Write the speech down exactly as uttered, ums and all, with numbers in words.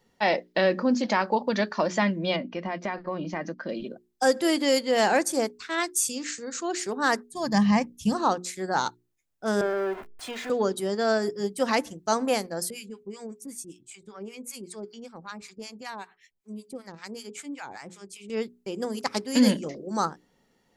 在呃空气炸锅或者烤箱里面给它加工一下就可以了。呃，对对对，而且它其实说实话做的还挺好吃的。呃，其实我觉得呃就还挺方便的，所以就不用自己去做，因为自己做第一很花时间，第二你就拿那个春卷儿来说，其实得弄一大堆的嗯，油嘛。